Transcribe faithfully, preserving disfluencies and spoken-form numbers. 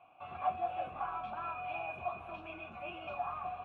I just said, wow, wow, ass, fuck so many deals.